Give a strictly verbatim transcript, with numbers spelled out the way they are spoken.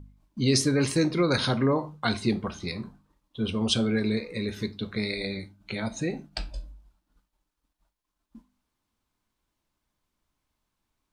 y este del centro dejarlo al cien por cien. Entonces vamos a ver el, el efecto que, que hace.